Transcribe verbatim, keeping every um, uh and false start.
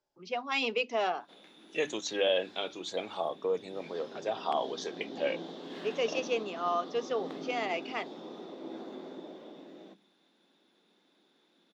我们先欢迎 Victor。谢谢主持人，呃，主持人好，各位听众朋友，大家好，我是 Victor。Victor， 谢谢你哦。就是我们现在来看，